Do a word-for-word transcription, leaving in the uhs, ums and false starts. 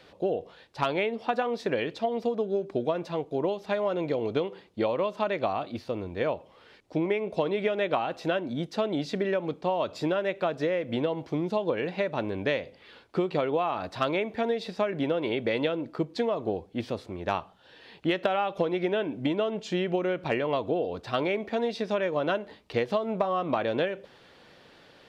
장애인 화장실을 청소도구 보관 창고로 사용하는 경우 등 여러 사례가 있었는데요. 국민권익위원회가 지난 이천이십일 년부터 지난해까지의 민원 분석을 해봤는데 그 결과 장애인 편의시설 민원이 매년 급증하고 있었습니다. 이에 따라 권익위는 민원주의보를 발령하고 장애인 편의시설에 관한 개선 방안 마련을